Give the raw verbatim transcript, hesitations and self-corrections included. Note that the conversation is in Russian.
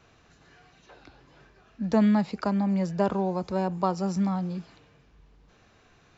да нафиг оно мне здарова твоя база знаний